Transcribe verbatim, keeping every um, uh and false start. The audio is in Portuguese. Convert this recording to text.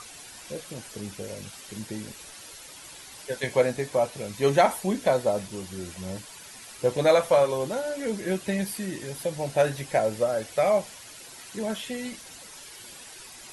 Eu tenho uns trinta anos, trinta e um. Eu tenho quarenta e quatro anos. E eu já fui casado duas vezes, né? Então quando ela falou, não, eu, eu tenho esse, essa vontade de casar e tal, eu achei